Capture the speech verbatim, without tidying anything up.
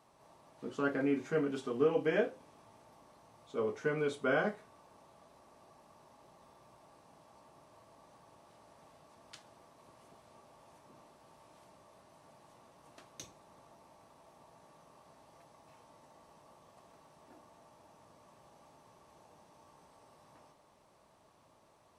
Looks like I need to trim it just a little bit. So we'll trim this back.